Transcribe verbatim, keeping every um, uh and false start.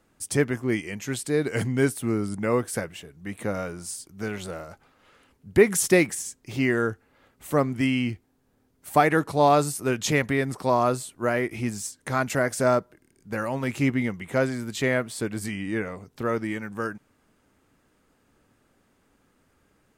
typically interested, and this was no exception, because there's a big stakes here from the fighter clause, the champions clause, right? His contract's up. They're only keeping him because he's the champ. So does he, you know, throw the inadvertent